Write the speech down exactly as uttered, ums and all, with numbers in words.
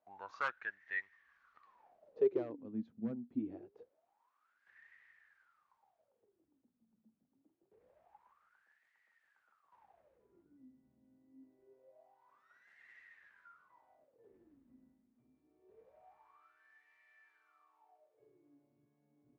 The second thing. Take out at least one pea hat.